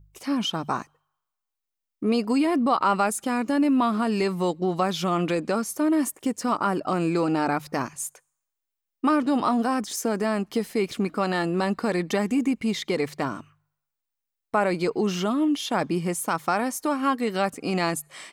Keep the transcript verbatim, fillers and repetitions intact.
تر شود. میگوید با عوض کردن محل وقوع و ژانر داستان است که تا الان لو نرفته است. مردم آنقدر ساده‌اند که فکر می‌کنند من کار جدیدی پیش گرفتم. برای او ژانر شبیه سفر است و حقیقت این است